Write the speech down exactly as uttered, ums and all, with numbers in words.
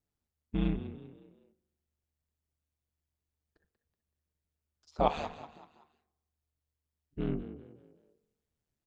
إمم. صح. إمم.